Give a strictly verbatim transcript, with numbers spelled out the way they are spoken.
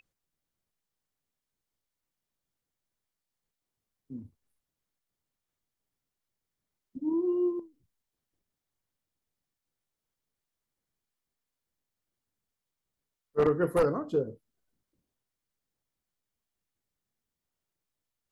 Mm. ¿Pero qué fue de noche?